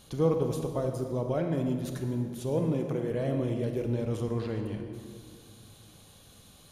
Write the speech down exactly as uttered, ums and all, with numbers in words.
твердо выступает за глобальное, недискриминационное и проверяемое ядерное разоружение.